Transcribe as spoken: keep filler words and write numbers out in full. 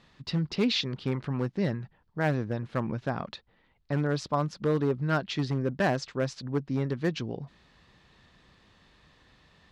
Temptation came from within rather than from without, and the responsibility of not choosing the best rested with the individual.